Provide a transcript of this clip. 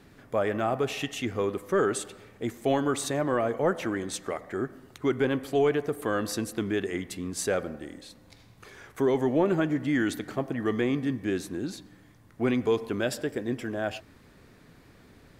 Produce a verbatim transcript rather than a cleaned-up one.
by Inaba Shichiho the First, a former samurai archery instructor who had been employed at the firm since the mid eighteen seventies. For over one hundred years, the company remained in business, winning both domestic and international